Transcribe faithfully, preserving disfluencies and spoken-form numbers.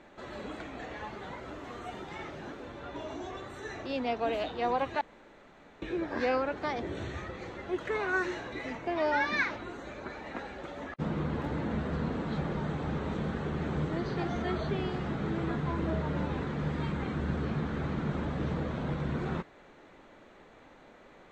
いいね、これ柔らかい。柔らかい。行くよ。行くよ。寿司寿司。